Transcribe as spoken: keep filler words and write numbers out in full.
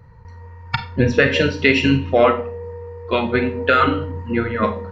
Inspection Station, Fort Covington, New York.